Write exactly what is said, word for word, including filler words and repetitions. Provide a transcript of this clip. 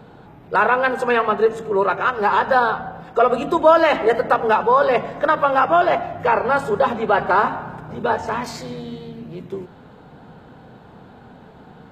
Larangan sembahyang maghrib sepuluh rakaat nggak ada. Kalau begitu boleh, ya tetap nggak boleh. Kenapa nggak boleh? Karena sudah dibatas, dibatasi gitu.